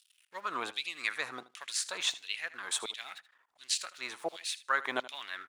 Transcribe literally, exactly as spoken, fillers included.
Robin was beginning a vehement protestation that he had no sweetheart, when Stuteley's voice broke in upon him.